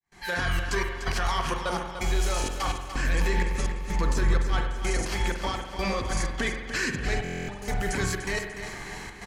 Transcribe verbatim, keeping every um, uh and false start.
To have to think to offer them it up and then get until your body get weak and body form like a big make it because you can't